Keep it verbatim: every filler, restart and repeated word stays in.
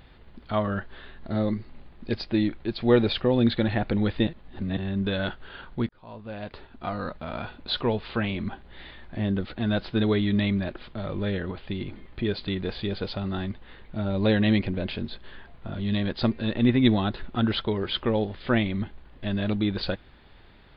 our um, it's the it's where the scrolling is going to happen within, and, and uh, we call that our uh, scroll frame, and and that's the way you name that uh, layer with the P S D, the C S S Online uh, layer naming conventions. Uh, you name it some anything you want, underscore scroll frame, and that'll be the second.